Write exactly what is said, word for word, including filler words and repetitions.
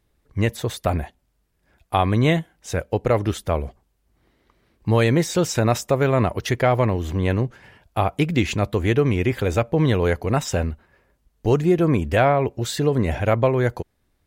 něco stane. A mně se opravdu stalo. Moje mysl se nastavila na očekávanou změnu a i když na to vědomí rychle zapomnělo jako na sen, podvědomí dál usilovně hrabalo jako